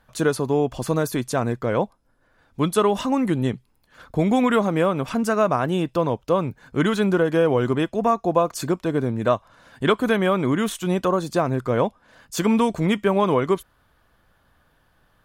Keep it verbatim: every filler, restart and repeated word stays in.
질에서도 벗어날 수 있지 않을까요? 문자로 황운규님, 공공의료하면 환자가 많이 있던 없던 의료진들에게 월급이 꼬박꼬박 지급되게 됩니다. 이렇게 되면 의료 수준이 떨어지지 않을까요? 지금도 국립병원 월급